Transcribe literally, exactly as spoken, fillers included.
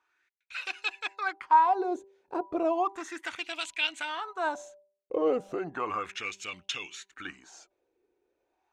Aber Carlos, ein Brot, das ist doch wieder was ganz anderes. I think I'll have just some toast, please.